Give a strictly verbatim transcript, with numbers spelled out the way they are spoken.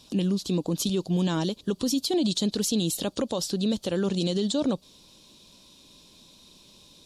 Nell'ultimo consiglio comunale, l'opposizione di centrosinistra ha proposto di mettere all'ordine del giorno